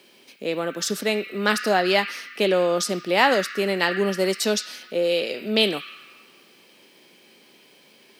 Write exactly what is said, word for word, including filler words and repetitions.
Eh, bueno, pues sufren más todavía que los empleados, tienen algunos derechos eh, menos.